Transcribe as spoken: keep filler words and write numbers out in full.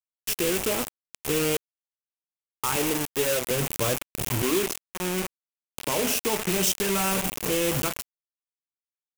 Stelter, äh, einem der weltweit größten Baustoffhersteller, äh,